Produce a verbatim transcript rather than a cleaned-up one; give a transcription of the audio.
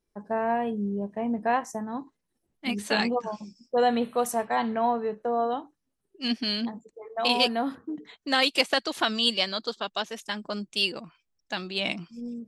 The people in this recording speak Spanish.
acá y acá en mi casa, ¿no? Y tengo Exacto. todas mis cosas acá, novio, todo. Ujú. Así que no, Y, no. no, y que está tu familia, ¿no? Tus papás están contigo también.